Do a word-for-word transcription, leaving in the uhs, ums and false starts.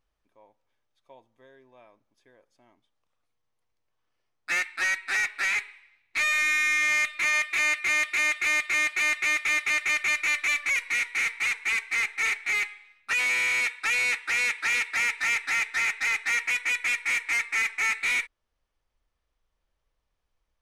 call. This call is very loud. Let's hear how it sounds.